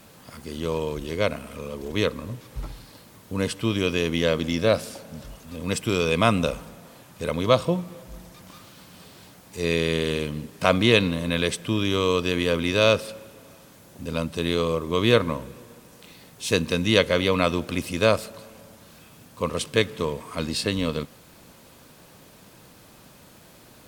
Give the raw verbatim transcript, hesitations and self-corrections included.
a que yo llegara al gobierno, ¿no? Un estudio de viabilidad, un estudio de demanda era muy bajo. Eh, también en el estudio de viabilidad del anterior gobierno se entendía que había una duplicidad con respecto al diseño del